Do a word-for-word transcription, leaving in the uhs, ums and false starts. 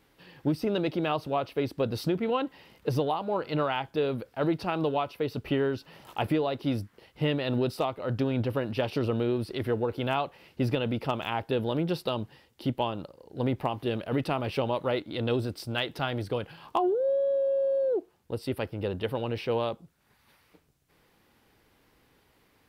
We've seen the Mickey Mouse watch face, but the Snoopy one is a lot more interactive. Every time the watch face appears, I feel like he's him and Woodstock are doing different gestures or moves. If you're working out, he's going to become active. Let me just um keep on, let me prompt him. Every time I show him up, right, he knows it's nighttime. He's going, oh, let's see if I can get a different one to show up.